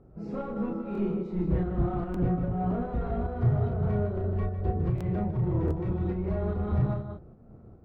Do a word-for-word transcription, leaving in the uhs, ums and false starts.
सब किछ जानदा मेरा भूलिया